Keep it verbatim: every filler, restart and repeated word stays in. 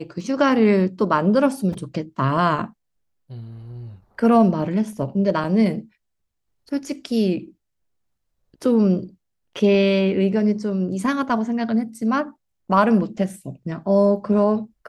그 휴가를 또 만들었으면 좋겠다. 음, 그런 말을 했어. 근데 나는 솔직히 좀 걔 의견이 좀 이상하다고 생각은 했지만 말은 못했어. 그냥 어 그럼